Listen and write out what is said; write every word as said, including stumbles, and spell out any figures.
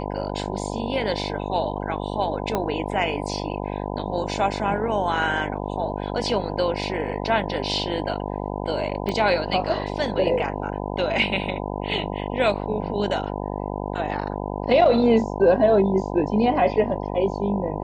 个除夕夜的时候，然后就围在一起，然后刷刷肉啊，然后而且我们都是站着吃的，对，比较有那个氛围感嘛，哦、对，热乎乎的，对啊，很有意思，很有意思。今天还是很开心能